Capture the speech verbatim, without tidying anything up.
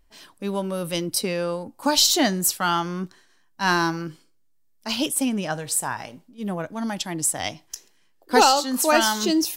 we will move into questions from, um, I hate saying the other side. You know what, what am I trying to say? Questions, well, questions from,